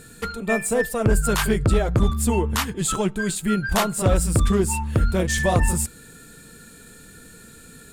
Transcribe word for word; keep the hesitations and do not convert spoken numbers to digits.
und dann selbst alles zerfickt. Ja, guck zu, ich roll durch wie ein Panzer, es ist Chris, dein schwarzes